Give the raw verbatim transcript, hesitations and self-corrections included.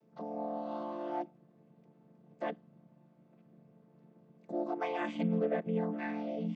แต่กูก็ไม่อยากเห็นมึงแบบนี้หรอกนาย